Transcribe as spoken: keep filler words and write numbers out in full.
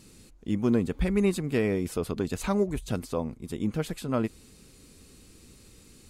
이분은 이제 페미니즘계에 있어서도 이제 상호 교찬성, 이제 인터섹셔널리